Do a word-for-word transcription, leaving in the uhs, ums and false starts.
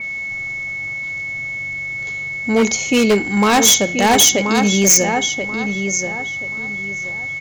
мультфильм маша даша и лиза